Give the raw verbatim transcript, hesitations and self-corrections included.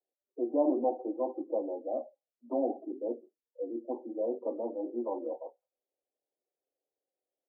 également présente au Canada, dont au Québec, elle est considérée comme invasive en Europe.